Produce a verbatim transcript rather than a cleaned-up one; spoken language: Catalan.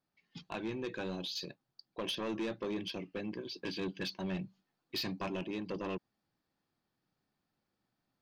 Havien de casar-se, qualsevol dia podien sorprendre'ls els del testament, i se'n parlaria en tota l'Albufera.